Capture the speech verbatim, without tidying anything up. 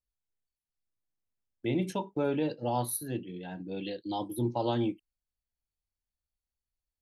Beni çok böyle rahatsız ediyor yani böyle nabzım falan yüksek.